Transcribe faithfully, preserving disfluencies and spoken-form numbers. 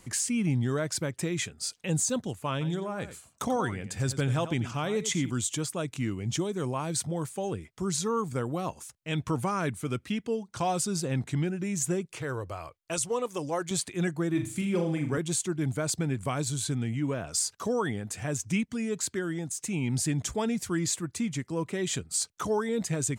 exceeding your expectations, and simplifying your life. Corient has been helping high achievers just like you enjoy their lives more fully, preserve their wealth, and provide for the people, causes, and communities they care about. As one of the largest integrated fee-only registered investment advisors in the U S, Corient has deeply experienced teams in twenty-three strategic locations. Corient has